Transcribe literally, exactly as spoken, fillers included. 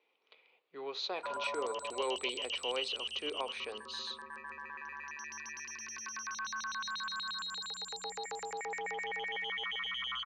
Your second choice will be a choice of two options.